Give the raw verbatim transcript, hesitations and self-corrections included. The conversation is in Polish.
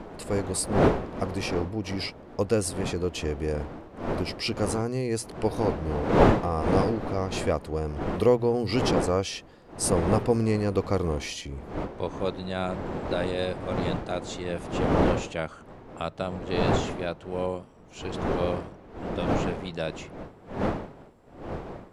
Twojego snu, a gdy się obudzisz, odezwie się do Ciebie. Gdyż przykazanie jest pochodnią, a nauka światłem. Drogą życia zaś są napomnienia do karności. Pochodnia daje orientację w ciemnościach, a tam, gdzie jest światło, wszystko dobrze widać.